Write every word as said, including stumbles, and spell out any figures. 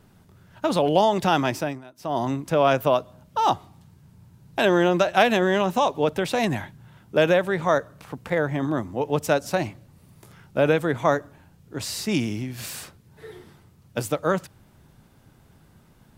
That was a long time I sang that song until I thought, oh, I never really, I never really thought what they're saying there. Let every heart prepare him room. What's that saying? Let every heart receive as the earth.